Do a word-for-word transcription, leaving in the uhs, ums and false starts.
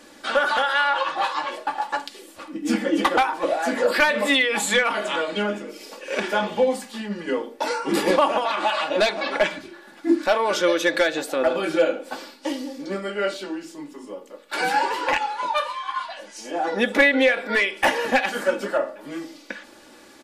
Уходи, все. Тамбовский мел. Хорошее очень качество. Обожаю. Ненавязчивый синтезатор. Неприметный. Тихо, тихо.